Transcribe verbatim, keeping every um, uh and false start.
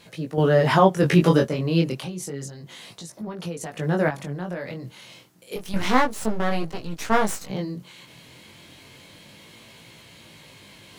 people to help the people that they need, the cases, and just one case after another after another. And if you have somebody that you trust and